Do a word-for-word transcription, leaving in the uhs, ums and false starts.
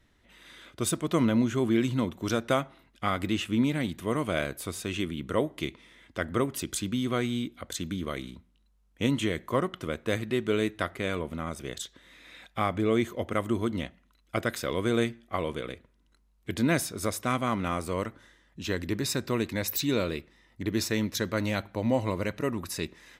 To se potom nemůžou vylíhnout kuřata a když vymírají tvorové, co se živí brouky, tak brouci přibývají a přibývají. Jenže koroptve tehdy byly také lovná zvěř. A bylo jich opravdu hodně. A tak se lovili a lovili. Dnes zastávám názor, že kdyby se tolik nestříleli, kdyby se jim třeba nějak pomohlo v reprodukci,